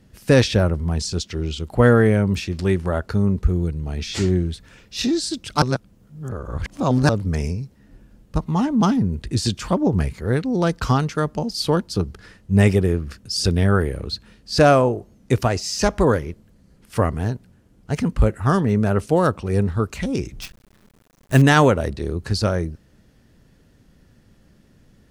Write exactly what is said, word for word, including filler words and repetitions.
fish out of my sister's aquarium. She'd leave raccoon poo in my shoes. She's, I love her. They'll love me. But my mind is a troublemaker. It'll like conjure up all sorts of negative scenarios. So if I separate from it, I can put Hermie metaphorically in her cage. And now what I do, because I